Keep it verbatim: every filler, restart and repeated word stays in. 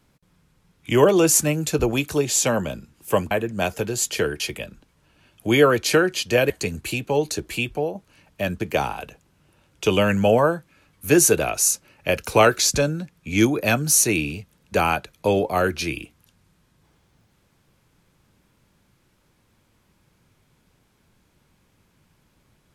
You're listening to the weekly sermon from United Methodist Church again. We are a church dedicating people to people and to God. To learn more, visit us at clarkston u m c dot org.